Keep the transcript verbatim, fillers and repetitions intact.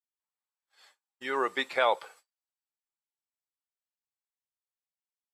You're a big help.